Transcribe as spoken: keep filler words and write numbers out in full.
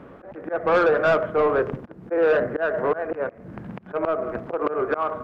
Get up early enough so that Pierre and Jack Valenti and some of them can put a little Johnson